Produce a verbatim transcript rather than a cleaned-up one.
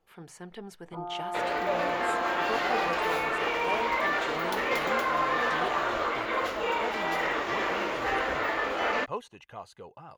from symptoms within just two minutes. Book your virtual visit today at join. Postage costs go up.